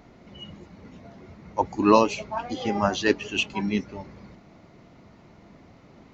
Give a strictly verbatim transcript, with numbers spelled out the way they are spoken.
Ο κουλός είχε μαζέψει το σκοινί του